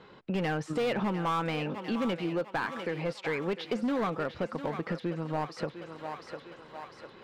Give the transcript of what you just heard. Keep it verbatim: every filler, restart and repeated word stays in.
you know, stay-at-home momming, even if you look back through history, which is no longer applicable because we've evolved so